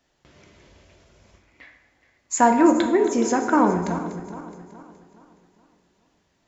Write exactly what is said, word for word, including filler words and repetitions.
салют выйди из аккаунта